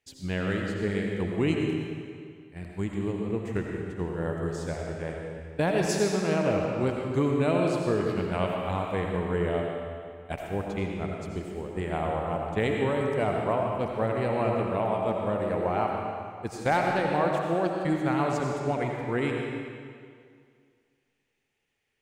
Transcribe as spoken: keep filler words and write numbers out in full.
It's Mary's Day of the Week, and we do a little tribute to her every Saturday. That is Simonetta with Gounod's version of Ave Maria at fourteen minutes before the hour on Daybreak on Relevant Radio and the Relevant Radio app. It's Saturday, March fourth, two thousand twenty-three.